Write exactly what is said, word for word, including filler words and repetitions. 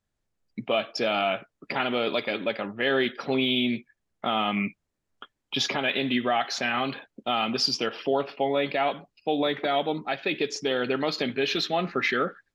but uh, kind of a like a like a very clean, um, just kind of indie rock sound. Um, this is their fourth full length out full length album. I think it's their their most ambitious one for sure.